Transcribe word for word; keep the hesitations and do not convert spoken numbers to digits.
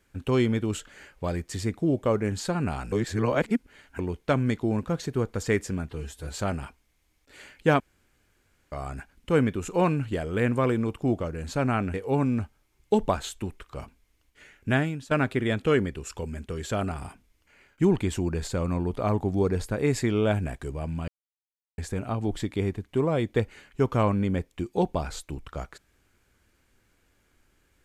toimitus valitsisi kuukauden sanan. Silloin ollut tammikuun kaksituhattaseitsemäntoista sana. Ja toimitus on jälleen valinnut kuukauden sanan. Se on opastutka. Näin sanakirjan toimitus kommentoi sanaa. Julkisuudessa on ollut alkuvuodesta esillä näkövammaisten avuksi kehitetty laite, joka on nimetty opastutkaksi.